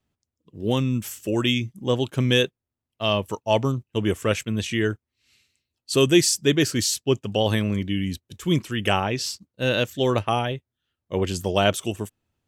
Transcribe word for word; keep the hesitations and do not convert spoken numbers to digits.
one forty level commit uh, for Auburn. He'll be a freshman this year. So they they basically split the ball handling duties between three guys uh, at Florida High, or which is the lab school for